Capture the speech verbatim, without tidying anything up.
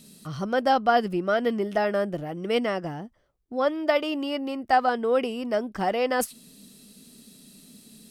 ಅಹಮದಾಬಾದ್ ವಿಮಾನ ನಿಲ್ದಾಣದ್ ರನ್ವೇನ್ಯಾಗ ಒಂದಡಿ ನೀರ್ ನಿಂತಾವ ನೋಡಿ ನಂಗ್ ಖರೇನ